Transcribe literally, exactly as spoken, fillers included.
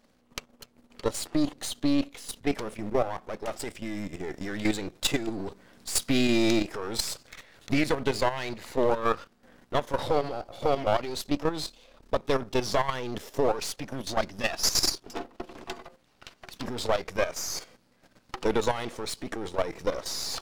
the speak, speak, speaker if you want. Like, let's say if you, you're using two speakers. These are designed for, not for home, home audio speakers, but they're designed for speakers like this. Speakers like this. They're designed for speakers like this.